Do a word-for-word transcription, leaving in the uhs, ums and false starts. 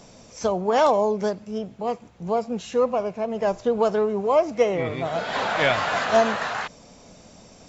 so well that he was, wasn't sure by the time he got through whether he was gay mm-hmm. or not. Yeah. And